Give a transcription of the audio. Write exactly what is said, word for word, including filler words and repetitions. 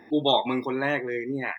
กูบอกมึงคนแรกเลยเนี่ย